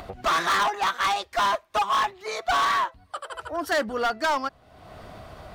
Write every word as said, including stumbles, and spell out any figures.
Bakaw na kay ko, tukod, di ba? Unsay bulaga,